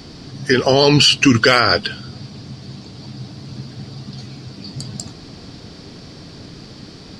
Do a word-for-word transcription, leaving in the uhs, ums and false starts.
in alms to God.